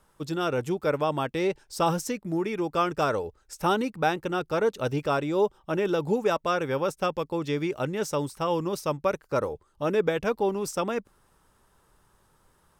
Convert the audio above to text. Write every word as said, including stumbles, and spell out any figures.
યોજના રજૂ કરવા માટે સાહસિક મૂડીરોકાણકારો, સ્થાનિક બેંકના કરજ અધિકારીઓ અને લઘુ વ્યાપાર વ્યવસ્થાપકો જેવી અન્ય સંસ્થાઓનો સંપર્ક કરો અને બેઠકોનું સમય